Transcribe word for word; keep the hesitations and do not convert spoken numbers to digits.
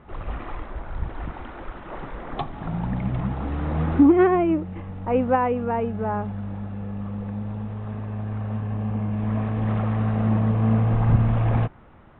Ay, ahí va, ahí va, ahí va.